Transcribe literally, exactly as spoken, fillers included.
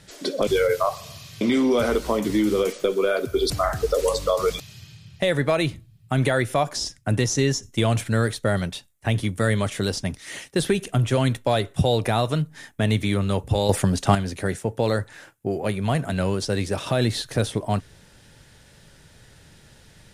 I dare not. I knew I had a point of view that, I, that would add a bit of market that wasn't already. Hey everybody, I'm Gary Fox and this is The Entrepreneur Experiment. Thank you very much for listening. This week I'm joined by Paul Galvin. Many of you will know Paul from his time as a Kerry footballer. What you might not know is that he's a highly successful entrepreneur.